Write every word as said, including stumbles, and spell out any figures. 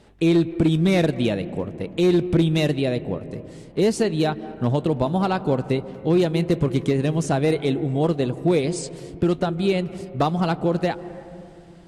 El primer día de corte, el primer día de corte. Ese día nosotros vamos a la corte, obviamente porque queremos saber el humor del juez, pero también vamos a la corte